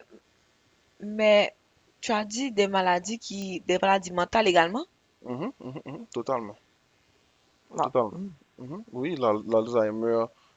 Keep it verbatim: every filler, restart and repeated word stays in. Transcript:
Mais tu as dit des maladies qui, des maladies mentales également? Mhm, mhm, mhm, totalement. Non. Totalement. Mhm. Oui, l'al- l'Alzheimer,